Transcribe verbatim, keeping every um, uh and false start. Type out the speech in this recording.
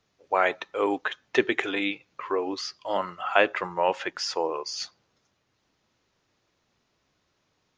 White oak typically grows on hydromorphic soils.